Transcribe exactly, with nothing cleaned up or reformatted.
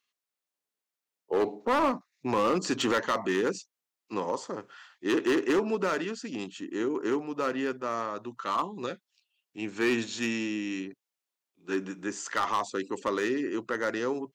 Opa, mano, se tiver cabeça, nossa, eu, eu, eu mudaria o seguinte, eu, eu mudaria da, do carro, né? Em vez de, de- de- desses carraços aí que eu falei, eu pegaria o